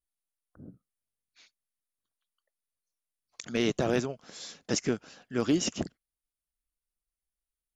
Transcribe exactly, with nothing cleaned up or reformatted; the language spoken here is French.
Mais tu as raison, parce que le risque,